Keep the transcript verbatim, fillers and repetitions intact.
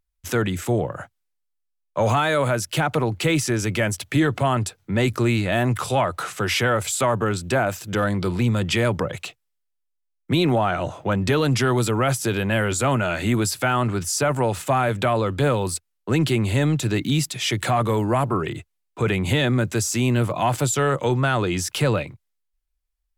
thirty-four. Ohio has capital cases against Pierpont, Makeley, and Clark for Sheriff Sarber's death during the Lima jailbreak. Meanwhile, when Dillinger was arrested in Arizona, he was found with several five dollar bills linking him to the East Chicago robbery, putting him at the scene of Officer O'Malley's killing.